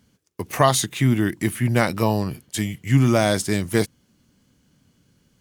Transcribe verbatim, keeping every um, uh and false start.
a prosecutor if you're not going to utilize the invest